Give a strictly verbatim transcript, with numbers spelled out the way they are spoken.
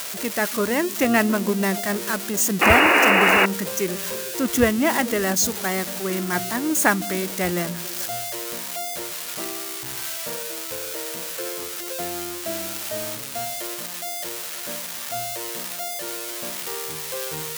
Kita goreng dengan menggunakan api sedang cenderung kecil. Tujuannya adalah supaya kue matang sampai dalam.